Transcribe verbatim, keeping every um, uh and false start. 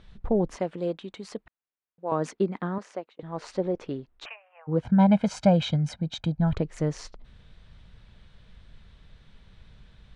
Reports have led you to suppose there was in our section hostility to you with manifestations which did not exist.